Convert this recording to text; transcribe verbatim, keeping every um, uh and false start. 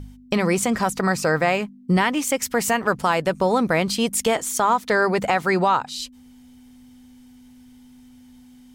In a recent customer survey, ninety-six percent replied that Boll and Branch sheets get softer with every wash.